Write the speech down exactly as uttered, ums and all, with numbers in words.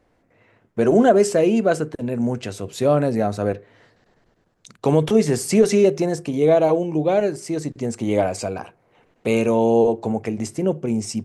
Pero una vez ahí vas a tener muchas opciones, digamos, a ver, como tú dices, sí o sí ya tienes que llegar a un lugar, sí o sí tienes que llegar al salar. Pero como que el destino principal